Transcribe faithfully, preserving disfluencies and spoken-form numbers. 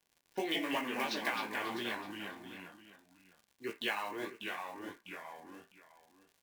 พรุ่งนี้มันวันหยุดราชการนะรู้หรือยังหยุดยาวด้วยยาวด้วยยาวด้วย